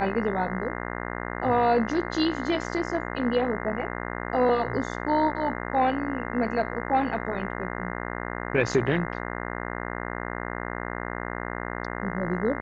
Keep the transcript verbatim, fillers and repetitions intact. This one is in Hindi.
डाल के जवाब दो। अ, जो चीफ जस्टिस ऑफ इंडिया होता है अ, उसको कौन मतलब कौन अपॉइंट करते हैं? प्रेसिडेंट। Very good.